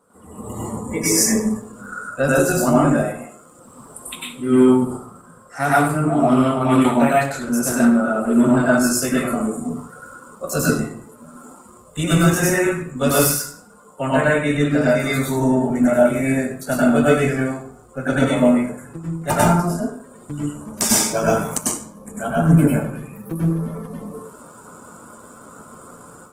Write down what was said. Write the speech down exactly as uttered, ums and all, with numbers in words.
That's just one guy. You have him on, on your contact list and uh, you don't have this second one. What's his name? तीन बजे से बस contact के लिए बता दिए उसको निकाल के उसका नंबर दे रहे हो तो कभी कभी कॉल नहीं करते क्या नाम है सर दादा दादा क्या